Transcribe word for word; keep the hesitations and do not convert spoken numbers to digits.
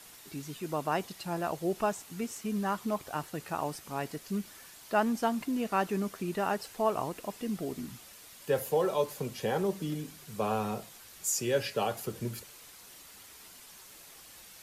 die sich über weite Teile Europas bis hin nach Nordafrika ausbreiteten. Dann sanken die Radionuklide als Fallout auf den Boden. Der Fallout von Tschernobyl war sehr stark verknüpft